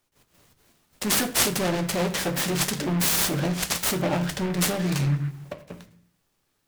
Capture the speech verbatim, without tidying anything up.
Die Subsidiarität verpflichtet uns zu Recht zur Beachtung dieser Regeln.